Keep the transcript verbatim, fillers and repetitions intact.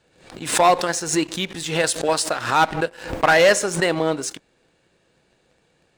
E faltam essas equipes de resposta rápida para essas demandas que